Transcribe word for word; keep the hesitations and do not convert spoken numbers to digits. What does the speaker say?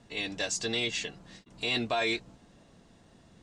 and destination. And by